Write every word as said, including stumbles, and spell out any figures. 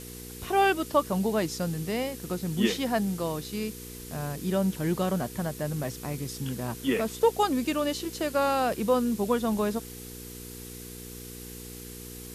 팔월부터 경고가 있었는데 그것을 무시한 예. 것이 어, 이런 결과로 나타났다는 말씀. 알겠습니다. 예. 그러니까 수도권 위기론의 실체가 이번 보궐선거에서